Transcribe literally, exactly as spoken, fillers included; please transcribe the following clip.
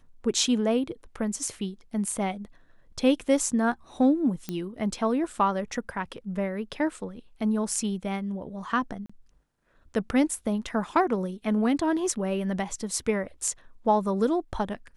which she laid at the prince's feet and said, "Take this nut home with you and tell your father to crack it very carefully, and you'll see then what will happen." The prince thanked her heartily and went on his way in the best of spirits, while the little puddock